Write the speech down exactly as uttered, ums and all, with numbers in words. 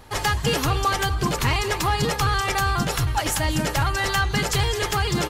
ताकि हमर तू फैन भइल बाड़ा पैसा लुटावेला बेचैन भइल